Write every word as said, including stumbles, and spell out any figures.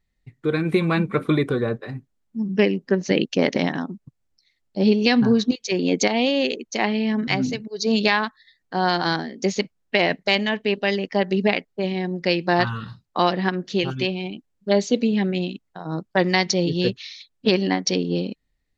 तुरंत ही मन प्रफुल्लित हो जाता है। बिल्कुल सही कह रहे हैं आप। हीलियम हाँ। बूझनी चाहिए, चाहे चाहे हम ऐसे हम्म। बूझें या आ, जैसे पे, पेन और पेपर लेकर भी बैठते हैं हम कई बार, हाँ। और हम हाँ। खेलते हैं, वैसे भी हमें आ, करना ये चाहिए, तो खेलना चाहिए।